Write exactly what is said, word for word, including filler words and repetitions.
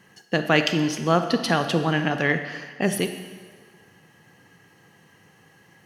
that Vikings loved to tell to one another as they